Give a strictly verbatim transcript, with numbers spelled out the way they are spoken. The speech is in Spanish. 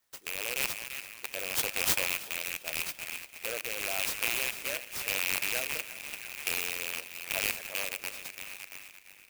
y valores que para nosotros son fundamentales. Creo que la experiencia se va inspirando, eh, parece acabar, ¿no?